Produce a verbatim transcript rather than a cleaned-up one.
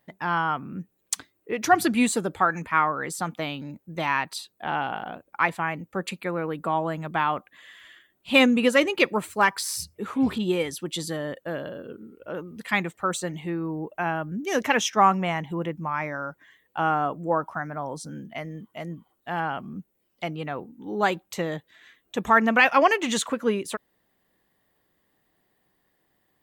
um, Trump's abuse of the pardon power is something that uh, I find particularly galling about him, because I think it reflects who he is, which is a, a, a kind of person who, um, you know, kind of strong man who would admire uh, war criminals and and and um, and you know, like to to pardon them. But I, I wanted to just quickly sort of